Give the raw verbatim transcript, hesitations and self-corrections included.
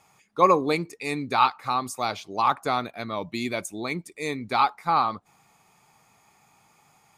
Go to linkedin.com slash lockdown MLB. That's linkedin.com